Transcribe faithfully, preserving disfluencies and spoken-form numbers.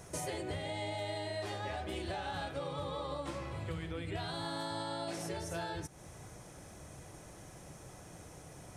tenerte a mi lado, que hoy doy gracias al